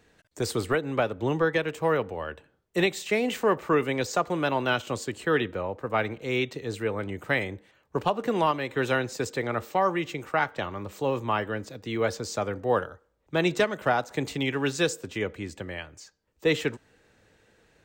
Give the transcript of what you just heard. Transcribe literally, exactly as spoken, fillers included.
This was written by the Bloomberg editorial board. In exchange for approving a supplemental national security bill providing aid to Israel and Ukraine, Republican lawmakers are insisting on a far-reaching crackdown on the flow of migrants at the U S's southern border. Many Democrats continue to resist the G O P's demands. They should